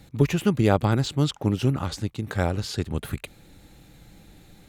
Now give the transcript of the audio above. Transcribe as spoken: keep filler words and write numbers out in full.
بہٕ چھس نہٕ بیابانس منٛز کُنہ زوٚن آسنہٕ کس خیالس سۭتۍ متفق ۔